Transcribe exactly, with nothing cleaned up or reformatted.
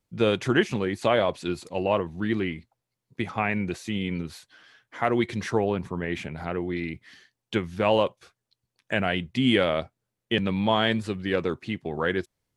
the traditionally PsyOps is a lot of really behind the scenes. How do we control information? How do we develop an idea in the minds of the other people, right? It's